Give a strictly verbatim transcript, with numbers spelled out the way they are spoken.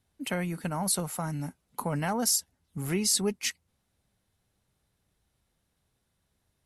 You can also find the Cornelis Vreeswijk